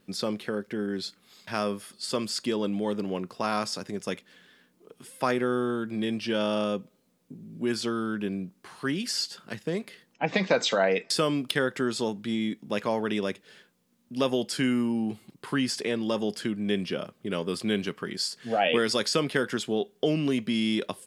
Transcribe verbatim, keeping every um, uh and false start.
And some characters have some skill in more than one class. I think it's like fighter, ninja, wizard, and priest, I think. I think that's right. Some characters will be like already like level two priest and level two ninja, you know, those ninja priests. Right. Whereas like some characters will only be a